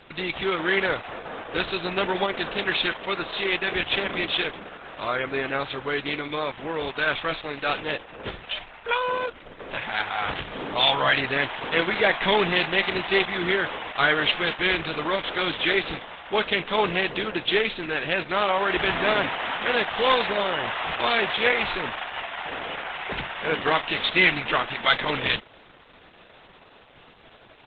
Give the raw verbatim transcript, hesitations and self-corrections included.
D Q Arena. This is the number one contendership for the C A W Championship. I am the announcer, Wade Needham of World Wrestling dot net. Alrighty then. And we got Conehead making his debut here. Irish whip in, to the ropes goes Jason. What can Conehead do to Jason that has not already been done? And a clothesline by Jason. And a dropkick, standing dropkick by Conehead.